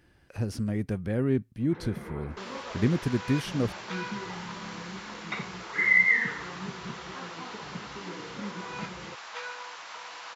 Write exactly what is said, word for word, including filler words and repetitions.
has made a very beautiful limited edition of